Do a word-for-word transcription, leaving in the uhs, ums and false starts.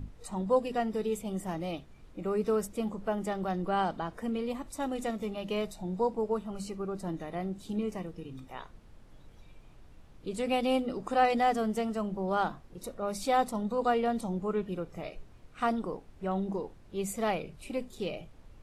정보기관들이 생산해 로이드 오스틴 국방장관과 마크 밀리 합참의장 등에게 정보보고 형식으로 전달한 기밀 자료들입니다. 이 중에는 우크라이나 전쟁 정보와 러시아 정부 관련 정보를 비롯해 한국, 영국, 이스라엘, 튀르키예,